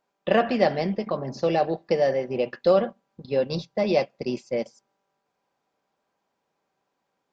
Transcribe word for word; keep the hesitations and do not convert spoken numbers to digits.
Rápidamente comenzó la búsqueda de director, guionista y actrices.